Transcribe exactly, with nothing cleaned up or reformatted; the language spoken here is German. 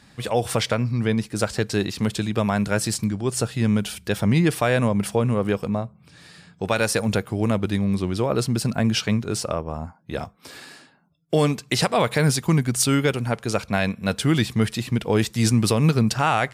Habe ich auch verstanden, wenn ich gesagt hätte, ich möchte lieber meinen dreißigsten Geburtstag hier mit der Familie feiern oder mit Freunden oder wie auch immer. Wobei das ja unter Corona-Bedingungen sowieso alles ein bisschen eingeschränkt ist, aber ja. Und ich habe aber keine Sekunde gezögert und habe gesagt, nein, natürlich möchte ich mit euch diesen besonderen Tag